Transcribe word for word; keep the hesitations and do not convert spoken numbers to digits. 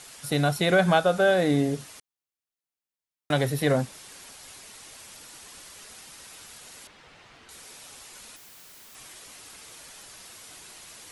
Si no sirves, mátate y... Bueno, que sí sirve.